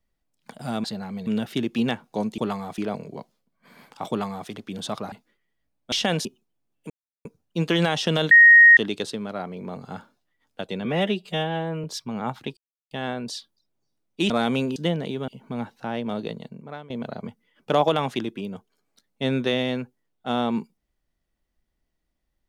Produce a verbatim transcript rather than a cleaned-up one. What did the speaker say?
Um, kasi namin na Filipina, konti ko lang uh, bilang ako lang uh, Filipino sa klase. Chance international actually kasi maraming mga Latin Americans, mga Africans, maraming din na iba, mga Thai, mga ganyan. Marami, marami. Pero ako lang ang Filipino. And then um